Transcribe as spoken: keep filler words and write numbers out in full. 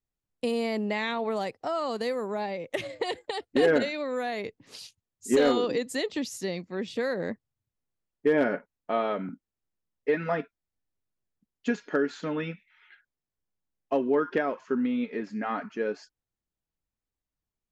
And now we're like, oh, they were right. Yeah. They were right. So yeah. It's interesting for sure. Yeah. Um, and like, just personally, a workout for me is not just